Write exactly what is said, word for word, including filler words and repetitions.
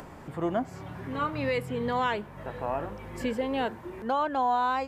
¿Frunas? No, mi vecino hay. ¿Se acabaron? Sí, señor. No, no hay.